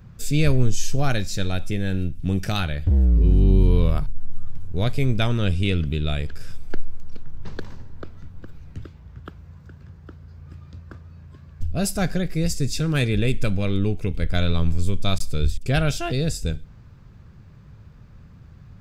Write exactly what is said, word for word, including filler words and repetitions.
Fie un șoarece la tine în mâncare. Uh. Walking down a hill be like. Asta cred că este cel mai relatable lucru pe care l-am văzut astăzi. Chiar așa este.